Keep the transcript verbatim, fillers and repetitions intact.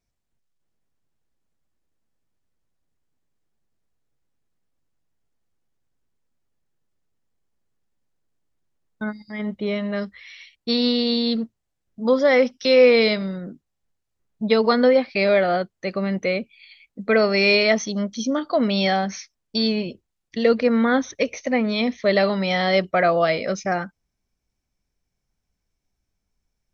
Ah, entiendo. Y vos sabés que mm, yo cuando viajé, ¿verdad? Te comenté, probé así muchísimas comidas y lo que más extrañé fue la comida de Paraguay. O sea,